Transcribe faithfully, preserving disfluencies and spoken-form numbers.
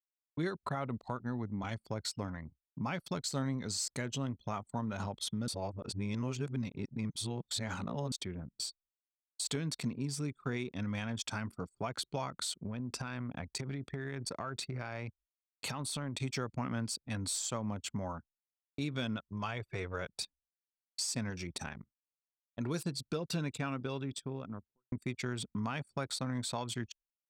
We are proud to partner with MyFlexLearning. MyFlexLearning is a scheduling platform that helps solve as students. Students can easily create and manage time for flex blocks, win time, activity periods, R T I, counselor and teacher appointments, and so much more. Even my favorite, Synergy Time. And with its built-in accountability tool and reporting features, MyFlexLearning solves your